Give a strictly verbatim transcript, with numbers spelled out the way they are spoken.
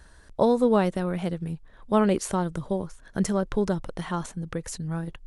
All the way they were ahead of me, one on each side of the horse, until I pulled up at the house in the Brixton Road.